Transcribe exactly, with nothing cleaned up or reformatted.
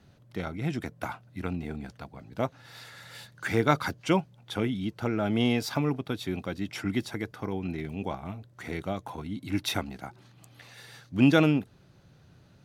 대학이 해주겠다 이런 내용이었다고 합니다. 괴가 같죠? 저희 이탈남이 삼월부터 지금까지 줄기차게 털어온 내용과 괴가 거의 일치합니다. 문자는